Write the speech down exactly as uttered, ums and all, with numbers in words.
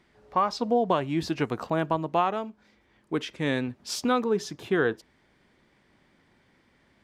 possible by usage of a clamp on the bottom, which can snugly secure it.